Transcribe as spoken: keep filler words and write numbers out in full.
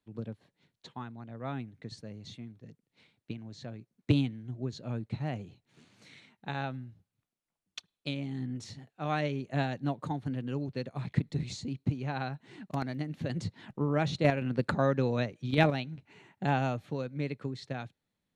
little bit of time on her own because they assumed that Ben was so Ben was okay. Um, and I, uh, not confident at all that I could do C P R on an infant, rushed out into the corridor yelling uh, for medical staff